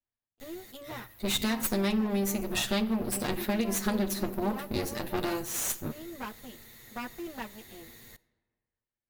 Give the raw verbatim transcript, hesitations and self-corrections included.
Die stärkste mengenmäßige Beschränkung ist ein völliges Handelsverbot, wie es etwa das